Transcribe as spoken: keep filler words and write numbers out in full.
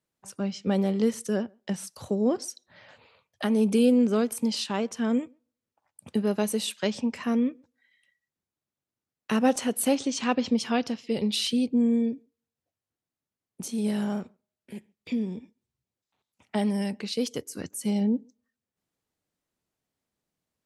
euch, meine Liste ist groß. An Ideen soll's nicht scheitern, über was ich sprechen kann. Aber tatsächlich habe ich mich heute dafür entschieden, dir eine Geschichte zu erzählen.